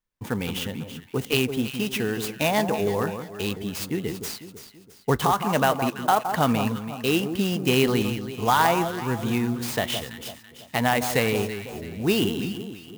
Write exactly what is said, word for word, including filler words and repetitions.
information with A P teachers and or A P students. We're talking about the upcoming A P Daily live review session. And I say we